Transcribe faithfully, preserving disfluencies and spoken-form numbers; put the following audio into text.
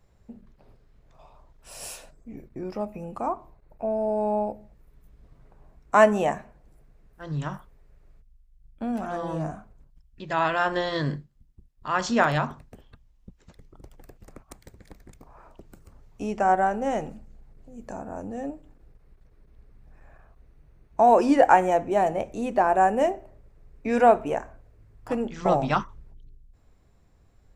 유, 유럽인가? 어, 아니야. 아니야? 응, 그럼 아니야. 이 나라는 아시아야? 이 나라는, 이 나라는, 어, 이, 아니야, 미안해. 이 나라는 유럽이야. 아, 근, 어, 유럽이야?